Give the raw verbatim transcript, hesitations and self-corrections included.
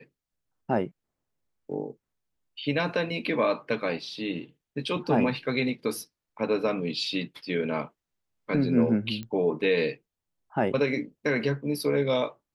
はい。こう、日向に行けばあったかいし、で、ちょっとはい。まあ日陰に行くとす肌寒いしっていうような感うん、うん、うん、うじの気ん。候で、はい。まあ、だけ、だから逆にそれが